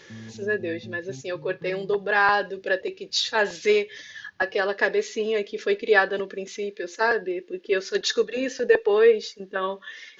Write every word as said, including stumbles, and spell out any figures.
Graças a Deus. Mas assim, eu cortei um dobrado para ter que desfazer aquela cabecinha que foi criada no princípio, sabe? Porque eu só descobri isso depois, então